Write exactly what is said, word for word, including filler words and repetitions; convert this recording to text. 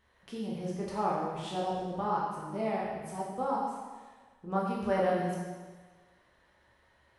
Key and his guitar were shut up in the box, and there, inside the box, the monkey played on his